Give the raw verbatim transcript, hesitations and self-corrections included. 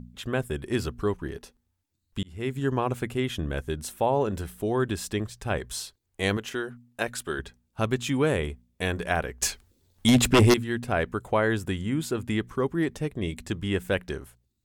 Each method is appropriate. Behavior modification methods fall into four distinct types: amateur, expert, habitué, and addict. Each behavior type requires the use of the appropriate technique to be effective.